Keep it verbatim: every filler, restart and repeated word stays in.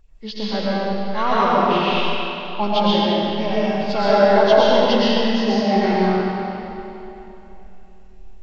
is to have an hour on Shabbat. Yeah, so that's what we're doing.